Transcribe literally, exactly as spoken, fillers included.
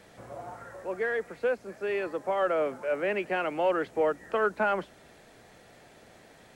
Well, Gary, persistency is a part of, of any kind of motorsport. Third time